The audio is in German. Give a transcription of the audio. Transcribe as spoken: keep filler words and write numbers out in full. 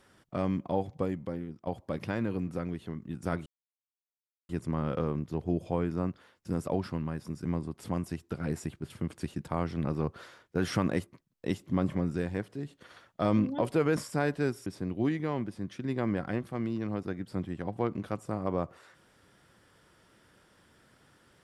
Ähm, auch bei, bei, auch bei kleineren, sagen wir, sage ich jetzt mal, ähm, so Hochhäusern, sind das auch schon meistens immer so zwanzig, dreißig bis fünfzig Etagen. Also das ist schon echt, echt manchmal sehr heftig. Ähm, auf der Westseite ist es ein bisschen ruhiger und ein bisschen chilliger, mehr Einfamilienhäuser, gibt es natürlich auch Wolkenkratzer, aber